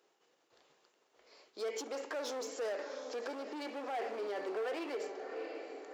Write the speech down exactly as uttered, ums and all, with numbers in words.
я тебе скажу сэр только не перебивать меня договорились